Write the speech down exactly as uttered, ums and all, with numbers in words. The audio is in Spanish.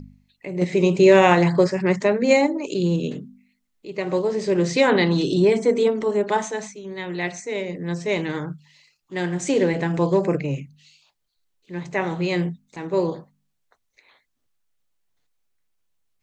En definitiva, las cosas no están bien y, y tampoco se solucionan. Y, y este tiempo que pasa sin hablarse, no sé, no, no nos sirve tampoco porque no estamos bien tampoco.